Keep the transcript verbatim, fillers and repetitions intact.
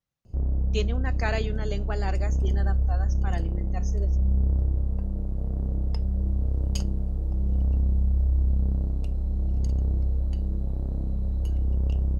Tiene una cara y una lengua largas bien adaptadas para alimentarse de su